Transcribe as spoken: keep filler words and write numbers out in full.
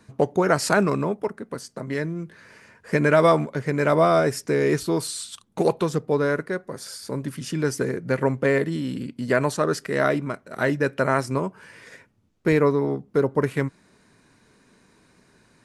Poco era sano, ¿no? Porque pues también generaba, generaba este, esos cotos de poder que pues son difíciles de, de romper y, y ya no sabes qué hay, ma- hay detrás, ¿no? Pero, pero por ejemplo,